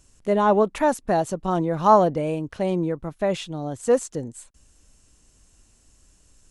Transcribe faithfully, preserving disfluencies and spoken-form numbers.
then I will trespass upon your holiday and claim your professional assistance.